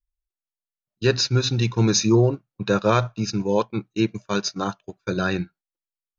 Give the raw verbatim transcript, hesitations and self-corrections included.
Jetzt müssen die Kommission und der Rat diesen Worten ebenfalls Nachdruck verleihen.